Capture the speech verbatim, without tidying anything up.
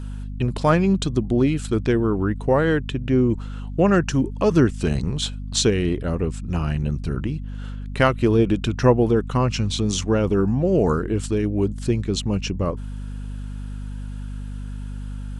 inclining to the belief that they were required to do one or two other things, say out of nine and thirty, calculated to trouble their consciences rather more if they would think as much about